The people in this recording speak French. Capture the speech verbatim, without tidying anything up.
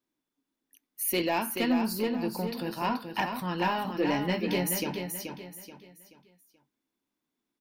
C'est là qu'Alonso de Contreras apprend l'art de la navigation.